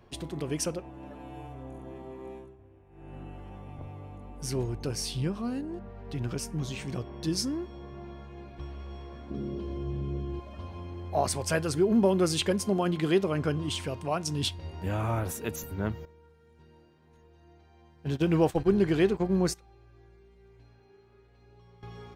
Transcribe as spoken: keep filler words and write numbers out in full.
ich dort unterwegs hatte. So, das hier rein. Den Rest muss ich wieder dissen. Oh, es war Zeit, dass wir umbauen, dass ich ganz normal in die Geräte rein kann. Ich werde wahnsinnig. Ja, das ist ätzend, ne? Wenn du dann über verbundene Geräte gucken musst.